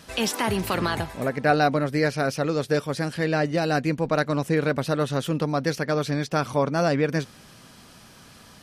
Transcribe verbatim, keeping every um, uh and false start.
Estar informado. Hola, ¿qué tal? Buenos días. Saludos de José Ángel Ayala. Tiempo para conocer y repasar los asuntos más destacados en esta jornada de viernes